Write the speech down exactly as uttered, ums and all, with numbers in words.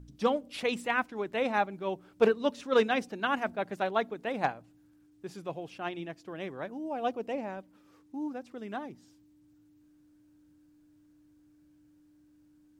Don't chase after what they have and go, but it looks really nice to not have God because I like what they have. This is the whole shiny next door neighbor, right? Ooh, I like what they have. Ooh, that's really nice.